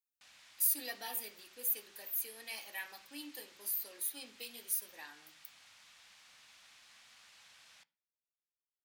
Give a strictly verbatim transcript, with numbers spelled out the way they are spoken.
Sulla base di questa educazione Rama V impostò il suo impegno di sovrano.